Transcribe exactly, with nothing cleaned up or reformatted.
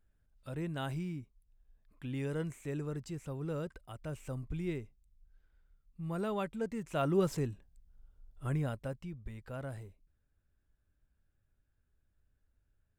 अरे नाही, क्लिअरन्स सेलवरची सवलत आता संपलीये. मला वाटलं ती चालू असेल आणि आता ती बेकार आहे.